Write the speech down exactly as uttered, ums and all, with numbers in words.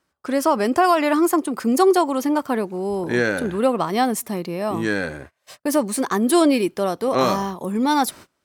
그래서 멘탈 관리를 항상 좀 긍정적으로 생각하려고 예. 좀 노력을 많이 하는 스타일이에요. 예. 그래서 무슨 안 좋은 일이 있더라도 어. 아 얼마나